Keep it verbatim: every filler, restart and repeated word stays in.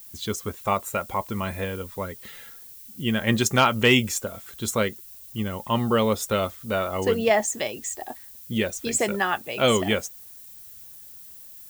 It's just with thoughts that popped in my head of like, you know, and just not vague stuff, just like, you know, umbrella stuff that I would. So yes, vague stuff. Yes. Vague you said stuff. Not vague oh, stuff. Oh, yes.